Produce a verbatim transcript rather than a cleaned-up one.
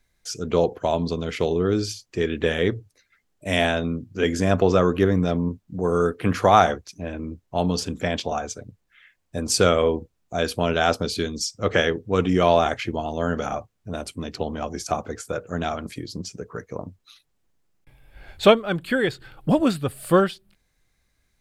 adult problems on their shoulders day to day. And the examples that we're giving them were contrived and almost infantilizing. And so I just wanted to ask my students, okay, what do you all actually want to learn about? And that's when they told me all these topics that are now infused into the curriculum. So I'm I'm curious, what was the first